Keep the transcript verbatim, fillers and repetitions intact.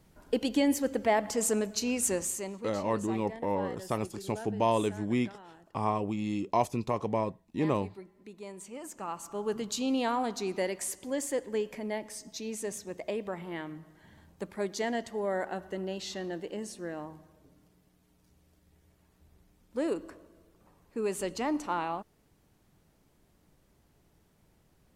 It begins with the baptism of Jesus, in which uh, or doing our, our Science Section football every week. Uh, we often talk about, you know. He begins his gospel with a genealogy that explicitly connects Jesus with Abraham, the progenitor of the nation of Israel. Luke, who is a Gentile,